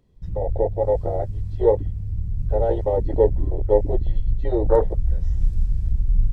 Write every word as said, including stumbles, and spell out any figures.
ここのか日曜日、ただいま時刻ろくじじゅうごふんです。